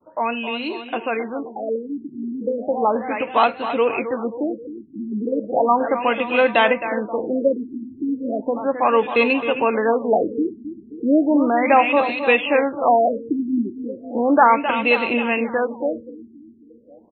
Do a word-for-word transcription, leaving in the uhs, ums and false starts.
only, uh, sorry, will allow the light to pass through it which along a particular direction. So, in the method for obtaining the polarized light, these are made of a special uh, named after their inventors.